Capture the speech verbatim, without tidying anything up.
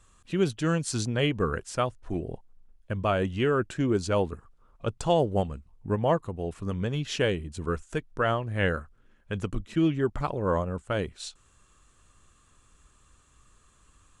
He was Durance's neighbor at Southpool, and by a year or two his elder, a tall woman, remarkable for the many shades of her thick brown hair and the peculiar pallor on her face.